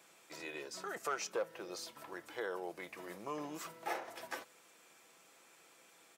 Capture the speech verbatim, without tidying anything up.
Easy it is. The very first step to this repair will be to remove